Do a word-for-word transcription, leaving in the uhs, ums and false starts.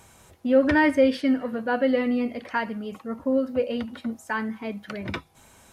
The organization of the Babylonian academies recalls the ancient Sanhedrin.